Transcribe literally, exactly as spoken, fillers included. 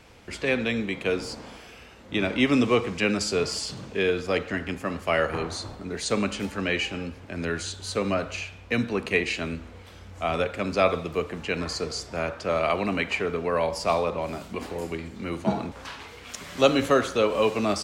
Understanding because, you know, even the book of Genesis is like drinking from a fire hose. And there's so much information and there's so much implication uh, that comes out of the book of Genesis that uh, I want to make sure that we're all solid on it before we move on. Let me first, though, open us